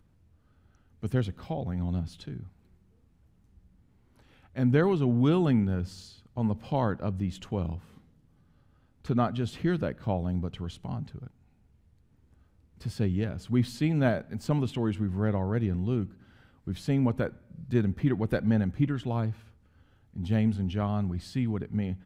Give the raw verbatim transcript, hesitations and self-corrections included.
But there's a calling on us too. And there was a willingness on the part of these twelve to not just hear that calling, but to respond to it, to say yes. We've seen that in some of the stories we've read already in Luke. We've seen what that did in Peter, what that meant in Peter's life, in James and John. We see what it mean,